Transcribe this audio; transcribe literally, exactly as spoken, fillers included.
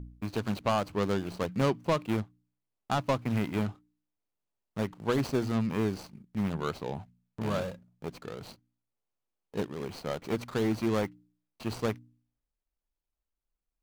these different spots where they're just like, nope, fuck you. I fucking hate you. Like, racism is universal. Right. It's gross. It really sucks. It's crazy, like, just like,